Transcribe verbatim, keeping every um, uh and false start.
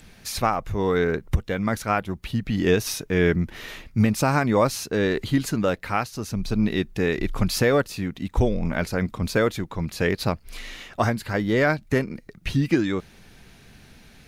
svar på, øh, på Danmarks Radio P B S. Øh, men så har han jo også øh, hele tiden været castet som sådan et, øh, et konservativt ikon, altså en konservativ kommentator. Og hans karriere, den peakede jo